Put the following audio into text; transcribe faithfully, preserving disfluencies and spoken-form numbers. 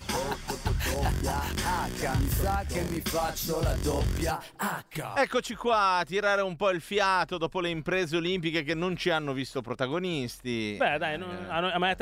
H, mi sa che mi faccio la doppia H. Eccoci qua a tirare un po' il fiato dopo le imprese olimpiche che non ci hanno visto protagonisti. Beh dai, non, a, a me